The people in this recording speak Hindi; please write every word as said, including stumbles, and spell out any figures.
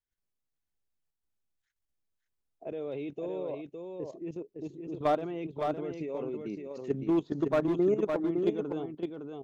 अरे वही तो। अरे वही तो। इस इस इस, इस बारे में एक बारे में कंट्रोवर्सी एक और हुई थी। कंट्रोवर्सी और हुई थी। सिद्धू सिद्धू पाजी नहीं है जो कमेंट्री करते हैं। कमेंट्री करते हैं